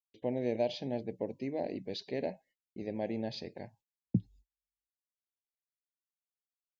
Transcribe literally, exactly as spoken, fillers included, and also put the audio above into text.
Dispone de dársenas deportiva y pesquera y de marina seca.